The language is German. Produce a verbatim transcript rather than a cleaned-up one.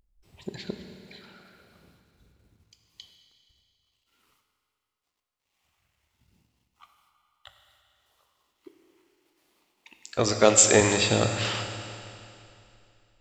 Sehr schön. Also ganz ähnlich, ja.